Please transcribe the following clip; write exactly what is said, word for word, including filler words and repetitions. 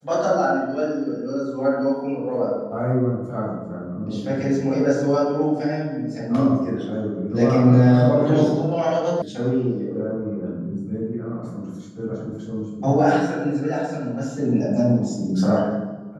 بطل عن الواد الواد الصغير اللي هو اخوهم الرابع ده. ايوه فعلا فعلا مش آه. فاكر اسمه ايه، بس هو دوره فاهم سنيد اه كده. ايوه اللي لكن هو آه، برضه هو طبعا هو بطل شوي. فيشاوي بالنسبه لي انا اصلا ما شفتش الفيلم عشان فيشاوي مش هو احسن بالنسبه لي، احسن ممثل من ابناء الممثلين بصراحه.